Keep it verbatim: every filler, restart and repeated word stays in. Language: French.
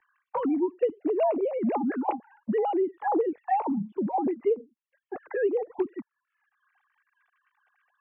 Connaissez-vous cette maison liée énormément d'ailleurs les salles elles ferment souvent l'été parce qu'il y a trop de